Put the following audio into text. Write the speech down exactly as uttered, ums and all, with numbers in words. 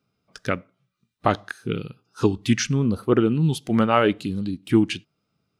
така пак хаотично, нахвърлено, но споменавайки, нали, Кюл, че